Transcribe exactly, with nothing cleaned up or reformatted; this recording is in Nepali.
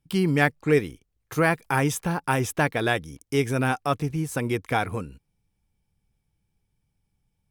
कि म्याकक्लेरी ट्र्याक आहिस्ता आहिस्ताका लागि एकजना अतिथि सङ्गीतकार हुन्।